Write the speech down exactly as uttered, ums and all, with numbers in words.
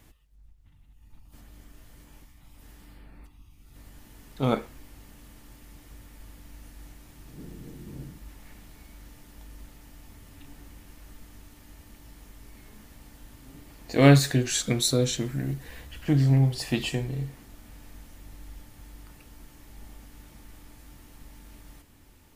Ouais. Ouais, c'est quelque chose comme ça, je sais plus. Je sais plus exactement comment il s'est fait tuer, mais.